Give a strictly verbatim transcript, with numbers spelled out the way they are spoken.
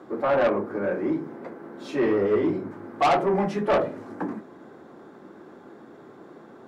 Executarea lucrării cei patru muncitori.